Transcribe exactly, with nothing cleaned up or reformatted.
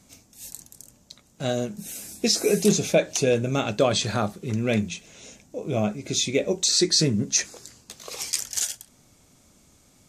Uh, this does affect uh, the amount of dice you have in range, right? Because you get up to six inch.